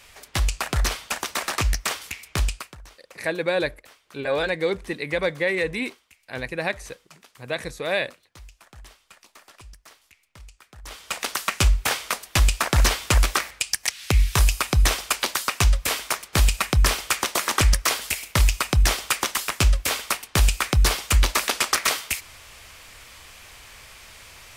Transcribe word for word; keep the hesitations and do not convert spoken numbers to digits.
خلي بالك لو انا جاوبت الاجابه الجايه دي انا كده هكسب. ده اخر سؤال.